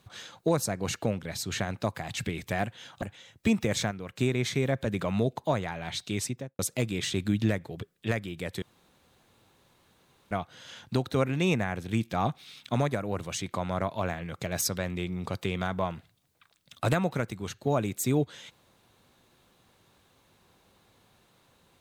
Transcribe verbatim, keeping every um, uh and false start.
országos kongresszusán Takács Péter, Pintér Sándor kérésére pedig a em o ká ajánlást készített az egészségügy legjobb, legégető. doktor Lénárd Rita, a Magyar Orvosi Kamara alelnöke lesz a vendégünk a témában. A Demokratikus Koalíció